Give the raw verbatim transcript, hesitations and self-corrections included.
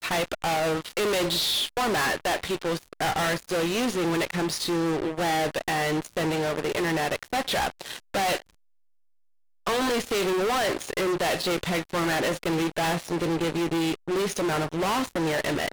type of image format that people are still using when it comes to web and sending over the internet, et cetera. But only saving once in that JPEG format is going to be best and going to give you the least amount of loss in your image.